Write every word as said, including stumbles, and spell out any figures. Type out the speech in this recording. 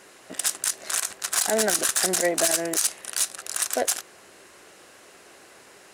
I'm not, I'm very bad at it. But